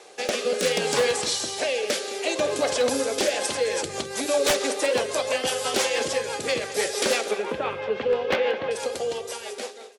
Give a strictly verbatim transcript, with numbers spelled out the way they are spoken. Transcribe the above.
Ain't no damn risk. Hey, ain't no question who the best is. You don't like to stay the fuck out of my mansion. Pimp it, never the stop is all business. So all I'm like.